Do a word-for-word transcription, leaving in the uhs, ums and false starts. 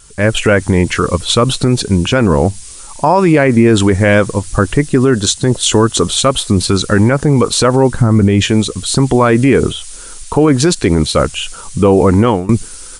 abstract nature of substance in general, all the ideas we have of particular distinct sorts of substances are nothing but several combinations of simple ideas, coexisting in such, though unknown,